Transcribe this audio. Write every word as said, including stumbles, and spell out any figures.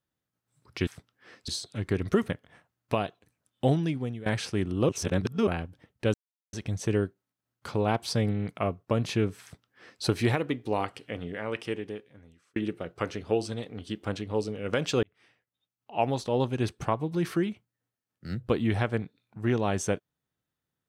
which is a good improvement. But only when you actually load it in the lab does it consider collapsing a bunch of... So if you had a big block and you allocated it and then you freed it by punching holes in it and you keep punching holes in it, eventually almost all of it is probably free, mm. but you haven't realized that